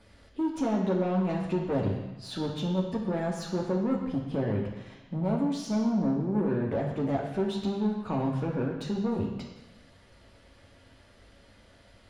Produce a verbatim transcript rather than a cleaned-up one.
He tagged along after Betty, switching at the grass with a whip he carried, never saying a word after that first eager call for her to wait.